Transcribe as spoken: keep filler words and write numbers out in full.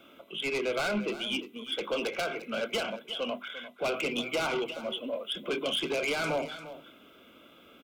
così rilevante di seconde case che noi abbiamo, che sono qualche migliaio, insomma, sono, se poi consideriamo